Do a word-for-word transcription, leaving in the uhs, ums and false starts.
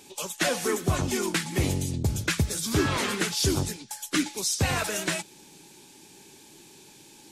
of everyone you meet. There's looting and shooting, people stabbing and